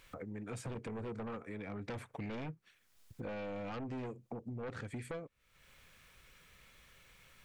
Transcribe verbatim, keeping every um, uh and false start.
من اسهل الترمات اللي انا يعني قابلتها في الكليه. آه عندي مواد خفيفه